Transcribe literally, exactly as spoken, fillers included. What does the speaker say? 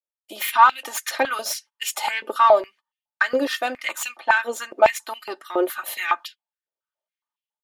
Die Farbe des Thallus ist hellbraun, angeschwemmte Exemplare sind meist dunkelbraun verfärbt.